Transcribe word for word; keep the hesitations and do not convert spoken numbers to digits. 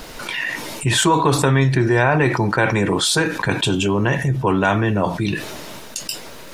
Il suo accostamento ideale è con carni rosse, cacciagione e pollame nobile.